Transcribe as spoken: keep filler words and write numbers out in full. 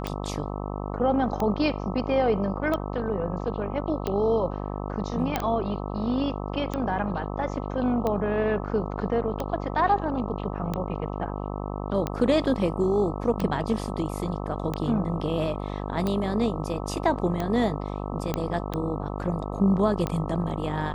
비추. 그러면 거기에 구비되어 있는 클럽들로 연습을 해보고 그 중에 어 이, 이게 좀 나랑 맞다 싶은 거를 그 그대로 똑같이 따라가는 것도 방법이겠다. 어, 그래도 되고, 그렇게 맞을 수도 있으니까, 거기에 음. 있는 게. 아니면은, 이제 치다 보면은, 이제 내가 또 막 그런 거 공부하게 된단 말이야.